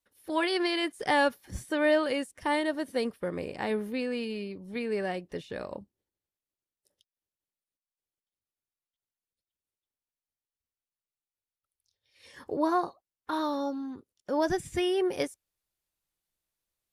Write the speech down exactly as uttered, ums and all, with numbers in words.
forty minutes of thrill is kind of a thing for me. I really, really like the show. Well, um, well, the theme is